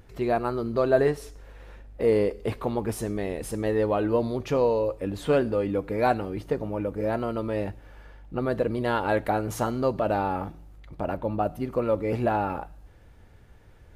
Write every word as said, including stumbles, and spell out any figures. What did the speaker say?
estoy ganando en dólares, eh, es como que se me, se me devaluó mucho el sueldo y lo que gano, ¿viste? Como lo que gano no me, no me termina alcanzando para, para combatir con lo que es la,